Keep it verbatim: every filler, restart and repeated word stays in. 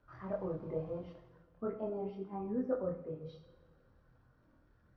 آخر اردیبهشت پر انرژی ترین روز اردیبهشت بود.